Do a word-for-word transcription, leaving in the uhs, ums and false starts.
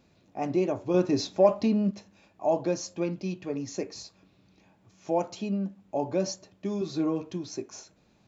and date of birth is fourteenth August twenty twenty-six. fourteenth August two thousand twenty-six.